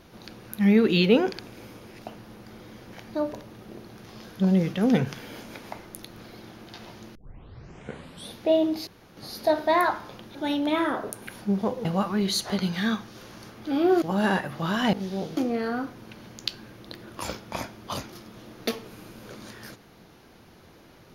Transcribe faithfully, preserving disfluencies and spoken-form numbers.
Are you eating? Nope. What are you doing? Spitting stuff out of my mouth. What, what were you spitting out? Mm. Why? Why? Yeah.